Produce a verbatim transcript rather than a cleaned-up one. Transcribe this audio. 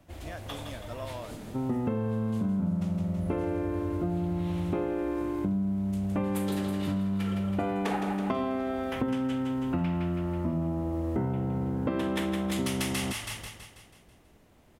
เนี่ยจูเนียร์ตลอด